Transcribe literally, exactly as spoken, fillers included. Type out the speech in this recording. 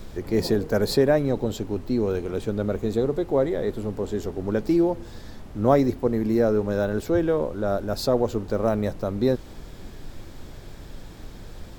de que es el tercer año consecutivo de declaración de emergencia agropecuaria. Esto es un proceso acumulativo, no hay disponibilidad de humedad en el suelo, la, las aguas subterráneas también